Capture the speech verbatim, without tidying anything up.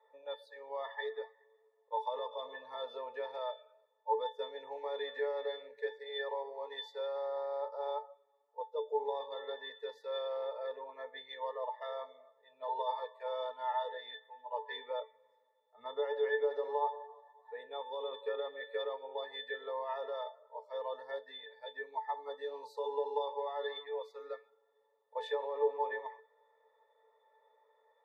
من نفس واحدة وخلق منها زوجها وبث منهما رجالا كثيرا ونساء واتقوا الله الذي تساءلون به والأرحام إن الله كان عليكم رقيبا. أما بعد عباد الله، فإن أفضل الكلام كلام الله جل وعلا، وخير الهدي هدي محمد صلى الله عليه وسلم، وشر الأمور محدثاتها